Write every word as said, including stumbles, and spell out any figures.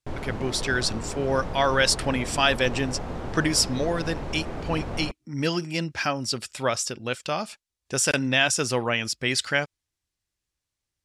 Rocket boosters and four R S twenty-five engines produce more than eight point eight million pounds of thrust at liftoff to send NASA's Orion spacecraft